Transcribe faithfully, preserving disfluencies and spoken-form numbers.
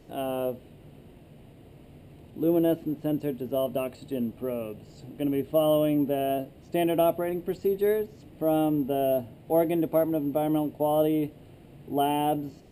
uh, luminescent sensor dissolved oxygen probes. We're going to be following the standard operating procedures from the Oregon Department of Environmental Quality labs